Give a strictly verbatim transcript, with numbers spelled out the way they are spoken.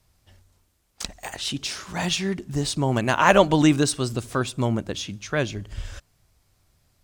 She treasured this moment. Now, I don't believe this was the first moment that she treasured,